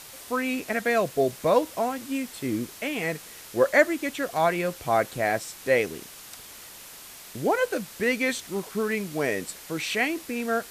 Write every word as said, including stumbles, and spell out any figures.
free and available both on YouTube and wherever you get your audio podcasts daily. One of the biggest recruiting wins for Shane Beamer